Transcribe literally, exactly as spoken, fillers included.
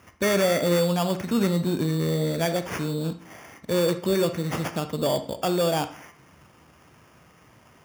per eh, una moltitudine di eh, ragazzini eh, quello che c'è stato dopo. Allora,